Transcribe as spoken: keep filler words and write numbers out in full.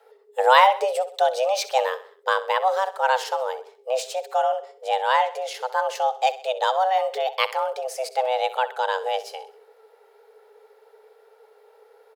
রয়্যালটিযুক্ত জিনিস কেনা বা ব্যবহার করার সময় নিশ্চিত করুন যে রয়্যালটির শতাংশ একটি ডাবল এন্ট্রি অ্যাকাউন্টিং সিস্টেমে রেকর্ড করা হয়েছে।